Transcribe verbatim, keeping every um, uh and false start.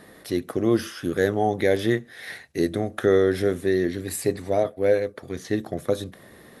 qui est écolo, je suis vraiment engagé et donc euh, je vais je vais essayer de voir ouais pour essayer qu'on fasse une